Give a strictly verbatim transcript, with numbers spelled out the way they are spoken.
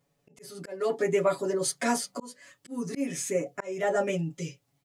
que sus galopes debajo de los cascos pudrirse airadamente.